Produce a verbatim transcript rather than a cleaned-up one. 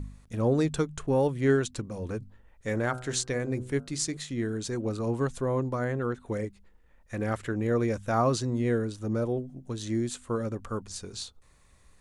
It only took twelve years to build it, and after standing fifty-six years, it was overthrown by an earthquake, and after nearly a thousand years, the metal was used for other purposes.